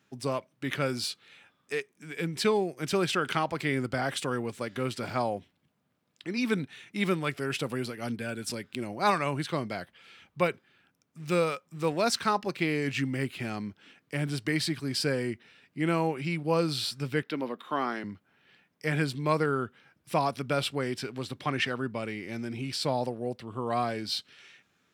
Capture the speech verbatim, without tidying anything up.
holds up because it, until until they started complicating the backstory with like goes to hell, and even even like their stuff where he was like undead, it's like, you know, I don't know, he's coming back. But the the less complicated you make him, and just basically say, you know, he was the victim of a crime, and his mother thought the best way to was to punish everybody, and then he saw the world through her eyes.